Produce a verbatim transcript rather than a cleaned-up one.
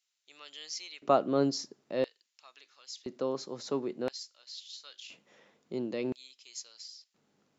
Emergency departments at public hospitals also witnessed a surge in dengue cases.